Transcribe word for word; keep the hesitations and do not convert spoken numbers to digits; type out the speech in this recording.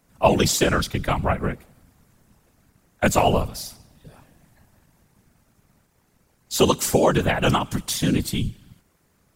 Only sinners can come, right, Rick? That's all of us. Yeah. So look forward to that, an opportunity